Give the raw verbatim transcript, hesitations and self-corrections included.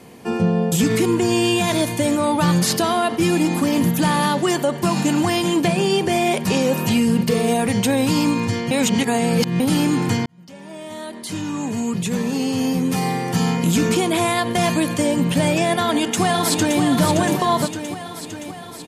You can be anything, a rock star, beauty queen, fly with a broken wing, baby, if you dare to dream. Here's your dream. Dare to dream. You can have everything, playing on your twelve string, going for the